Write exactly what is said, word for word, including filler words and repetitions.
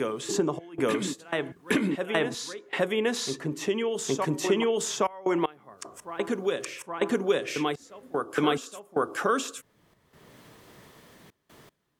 Ghost and the Holy Ghost. I have great heaviness, I have heaviness and continual sorrow, and continual in, my, sorrow in my heart. For I could wish, for I could wish that myself were cursed, that myself were cursed